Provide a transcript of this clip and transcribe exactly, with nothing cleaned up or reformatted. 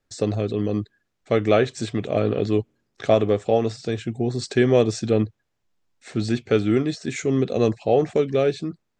dann halt und man vergleicht sich mit allen. Also gerade bei Frauen ist das, denke ich, ein großes Thema, dass sie dann für sich persönlich sich schon mit anderen Frauen vergleichen